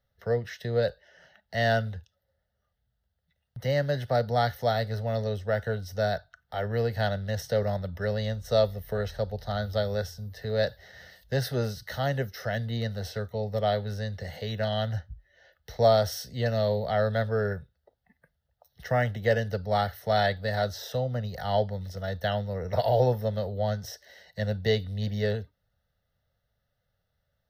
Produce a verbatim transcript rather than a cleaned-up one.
approach to it. And Damage by Black Flag is one of those records that I really kind of missed out on the brilliance of the first couple times I listened to it. This was kind of trendy in the circle that I was in to hate on. Plus, you know, I remember trying to get into Black Flag. They had so many albums, and I downloaded all of them at once in a big media